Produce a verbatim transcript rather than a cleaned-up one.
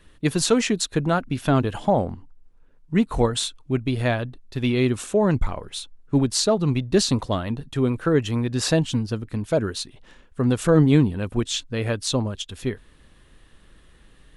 If associates could not be found at home, recourse would be had to the aid of foreign powers, who would seldom be disinclined to encouraging the dissensions of a confederacy from the firm union of which they had so much to fear.